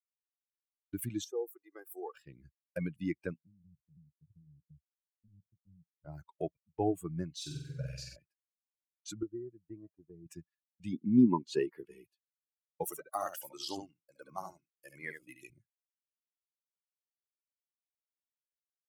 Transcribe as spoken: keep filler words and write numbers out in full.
De filosofen die mij voorgingen en met wie ik ten raak op bovenmenselijke wijsheid. Ze beweerden dingen te weten die niemand zeker weet. Over de aard van de zon en de maan en meer van die dingen.